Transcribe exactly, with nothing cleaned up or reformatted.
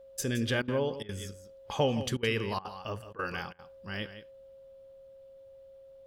medicine in general is home to a lot of burnout, right?